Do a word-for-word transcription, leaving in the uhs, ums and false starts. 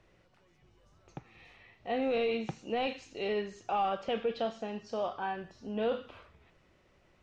Anyways, next is our temperature sensor, and nope,